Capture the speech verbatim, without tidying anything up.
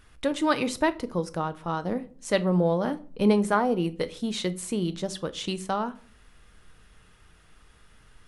"Don't you want your spectacles, godfather?" said Romola, in anxiety that he should see just what she saw.